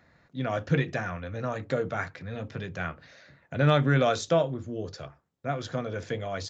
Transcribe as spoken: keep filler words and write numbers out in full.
you know, I put it down and then I go back and then I put it down. And then I realized start with water. That was kind of the thing I